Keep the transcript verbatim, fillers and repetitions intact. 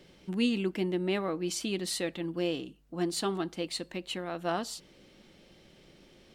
We look in the mirror, we see it a certain way. When someone takes a picture of us,